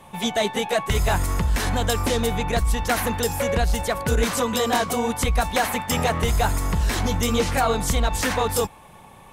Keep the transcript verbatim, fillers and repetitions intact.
Witaj tyka tyka. Nadal chcemy wygrać przy czasem klepsydra życia, w której ciągle na dół ucieka piasek tyka tyka. Nigdy nie pchałem się na przypał, co